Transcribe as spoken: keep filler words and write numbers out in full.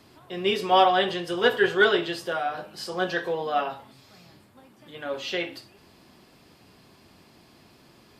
In these model engines, the lifter is really just a cylindrical, uh, you know, shaped